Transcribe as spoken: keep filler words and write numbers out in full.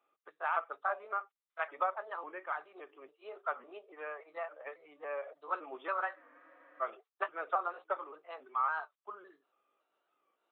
التعاطف هذه باعتبار أنه هناك عديد من التونسيين قادمين إلى إلى إلى الدول المجاورة. نحن إن شاء الله نشتغل الآن مع كل